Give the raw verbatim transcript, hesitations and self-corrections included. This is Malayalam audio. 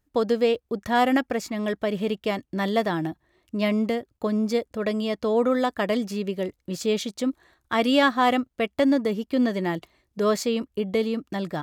പൊതുവെ ഉദ്ധാരണപ്രശ്നങ്ങൾ പരിഹരിക്കാൻ നല്ലതാണ്. ഞണ്ട്, കൊഞ്ച് തുടങ്ങിയ തോടുള്ള കടൽജീവികൾ, വിശേഷിച്ചും അരിയാഹാരം പെട്ടെന്നു ദഹിക്കുന്നതിനാൽ ദോശയും ഇഡ്ഡലിയും നൽകാം